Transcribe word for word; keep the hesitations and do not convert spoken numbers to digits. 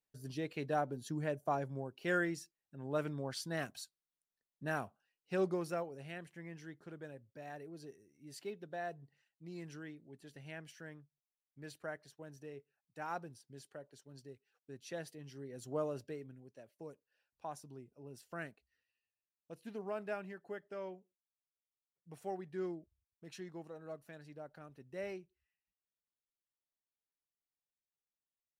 than J K. Dobbins, who had five more carries and eleven more snaps. Now, Hill goes out with a hamstring injury. Could have been a bad, it was a, he escaped a bad knee injury with just a hamstring, missed practice Wednesday. Dobbins missed practice Wednesday with a chest injury, as well as Bateman with that foot, possibly Liz Frank. Let's do the rundown here quick, though. Before we do, make sure you go over to underdog fantasy dot com today.